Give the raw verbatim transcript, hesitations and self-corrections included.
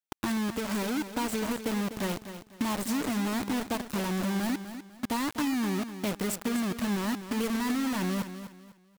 आंनि दहाय बाजै हटेलनिफ्राय नारजि अमा अर्डार खालामदोंमोन। दा आंनो एड्रेसखौ नोंथाङा लिरनानै लानो